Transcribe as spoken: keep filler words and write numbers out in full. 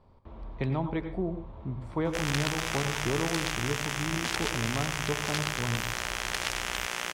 El nombre Q fue acuñado por el geólogo y estudioso bíblico alemán Johannes Brahms.